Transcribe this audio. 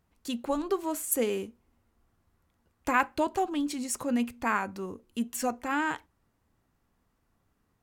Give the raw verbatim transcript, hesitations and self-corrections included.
que quando você tá totalmente desconectado e só tá